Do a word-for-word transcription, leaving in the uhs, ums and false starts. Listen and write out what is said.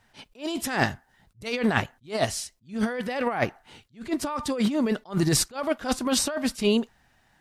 Anytime, day or night. Yes, you heard that right. You can talk to a human on the Discover customer service team